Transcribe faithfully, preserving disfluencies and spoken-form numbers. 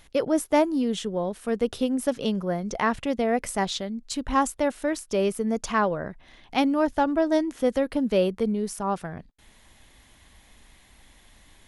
It was then usual for the kings of England after their accession to pass their first days in the Tower, and Northumberland thither conveyed the new sovereign.